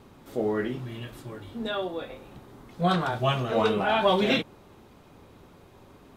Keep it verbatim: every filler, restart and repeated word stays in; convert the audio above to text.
forty. We made it forty. No way. One lap. One lap. One lap. Well, we did.